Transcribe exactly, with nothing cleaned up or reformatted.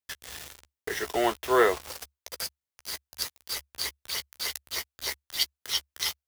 as you're going through.